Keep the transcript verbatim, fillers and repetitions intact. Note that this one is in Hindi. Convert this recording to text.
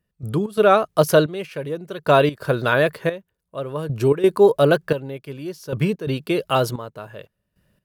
दूसरा असल में षड्यंत्रकारी खलनायक है और वह जोड़े को अलग करने के लिए सभी तरीके आज़माता है।